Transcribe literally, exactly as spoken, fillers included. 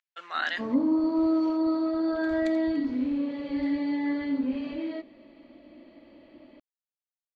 al mare.